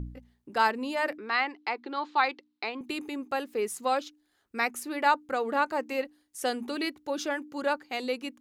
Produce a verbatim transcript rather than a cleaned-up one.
Garnier men Acno fight anti pimple face wash, Maxvida प्रौढां खातीर संतुलित पोशण पूरक हें लेगीत